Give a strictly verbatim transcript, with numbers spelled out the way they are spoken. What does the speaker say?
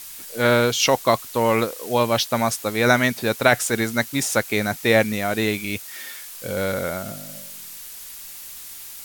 sokaktól olvastam azt a véleményt, hogy a Truck Seriesnek vissza kéne térnie a régi